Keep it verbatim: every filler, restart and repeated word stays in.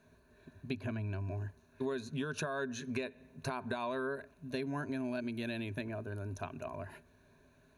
becoming no more. Was your charge get top dollar? They weren't going to let me get anything other than top dollar.